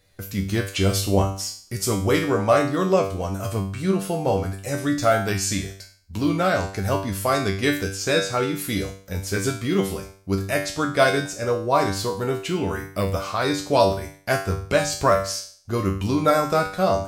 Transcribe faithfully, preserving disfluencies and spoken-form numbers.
If you give just once, it's a way to remind your loved one of a beautiful moment every time they see it. Blue Nile can help you find the gift that says how you feel and says it beautifully, with expert guidance and a wide assortment of jewelry of the highest quality at the best price. Go to Blue Nile dot com